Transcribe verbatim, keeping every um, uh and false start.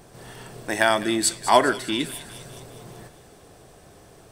They have these outer teeth